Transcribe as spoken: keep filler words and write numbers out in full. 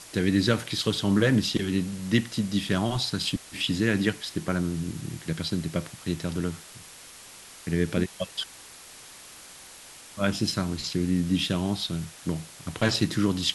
tu avais des œuvres qui se ressemblaient, mais s'il y avait des, des petites différences, ça suffisait à dire que c'était pas la même, que la personne n'était pas propriétaire de l'œuvre. Elle n'avait pas des droits. Ouais, c'est ça. Ouais, s'il y avait des différences, euh, bon. Après, c'est toujours discuté.